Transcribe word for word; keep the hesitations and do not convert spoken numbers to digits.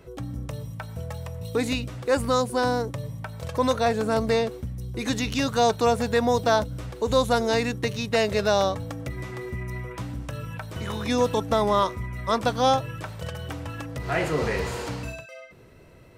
おじ、安野さん。この会社さんで育児休暇を取らせてもうたお父さんがいるって聞いたんやけど、育休を取ったんはあんたか？はい、そうです。